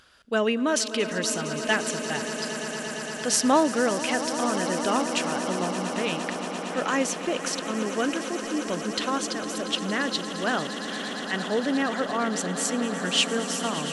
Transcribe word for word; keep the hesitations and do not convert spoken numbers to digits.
Well, we must give her some, and that's a fact. The small girl kept on at a dog trot along the bank, her eyes fixed on the wonderful people who tossed out such magic wealth, and holding out her arms and singing her shrill song.